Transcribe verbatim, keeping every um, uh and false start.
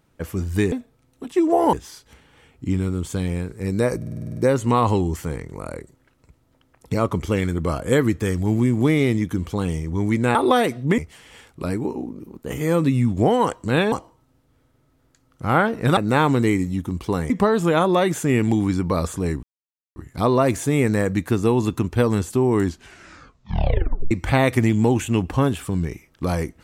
for this. What you want? You know what I'm saying? And that that's my whole thing. Like, y'all complaining about everything. When we win, you complain. When we not, like me. Like, what, what the hell do you want, man? All right? And I nominated, you complain. Personally, I like seeing movies about slavery. I like seeing that because those are compelling stories. They pack an emotional punch for me. Like,